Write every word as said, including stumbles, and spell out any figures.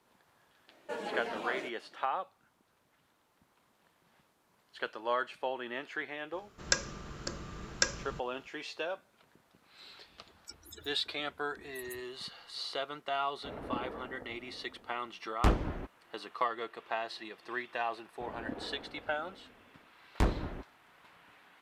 It's got the radius top. It's got the large folding entry handle. Triple entry step. This camper is seven thousand five hundred eighty-six pounds drop. Has a cargo capacity of three thousand four hundred sixty pounds.